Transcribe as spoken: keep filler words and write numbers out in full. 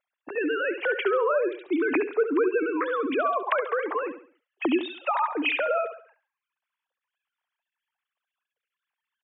And then I start to realize these are just with wisdom and my own job, quite frankly, to just stop and shut up.